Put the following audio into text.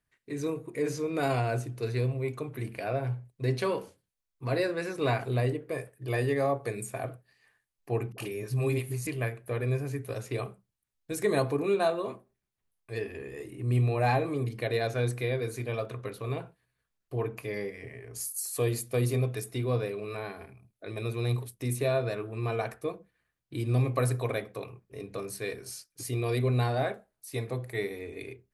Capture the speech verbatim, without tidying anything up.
Es un, es una situación muy complicada. De hecho, varias veces la, la he, pe- la he llegado a pensar porque es muy difícil actuar en esa situación. Es que, mira, por un lado, eh, mi moral me indicaría, ¿sabes qué? Decirle a la otra persona porque soy, estoy siendo testigo de una, al menos de una injusticia, de algún mal acto, y no me parece correcto. Entonces, si no digo nada, siento que